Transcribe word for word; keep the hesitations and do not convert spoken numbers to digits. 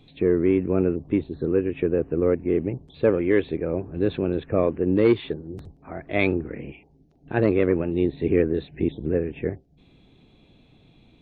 to read one of the pieces of literature that the Lord gave me several years ago. This one is called The Nations Are Angry. I think everyone needs to hear this piece of literature.